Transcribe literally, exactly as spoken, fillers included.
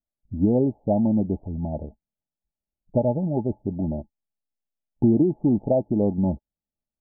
El seamănă defăimare. Dar avem o veste bună. Pârâsul fraților noștri